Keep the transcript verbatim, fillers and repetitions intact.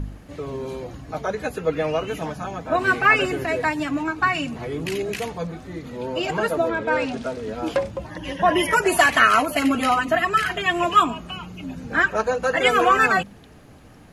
Tuh, nah tadi kan sebagian warga sama-sama tadi. Mau ngapain? Saya tanya, mau ngapain? Nah ini, ini kan pabrik Vigo. Iya, terus mau ngapain? Kok bisa, kok bisa tahu saya mau diwawancara? Emang ada yang ngomong? Hah? Nah, kan ada yang ngomong apa?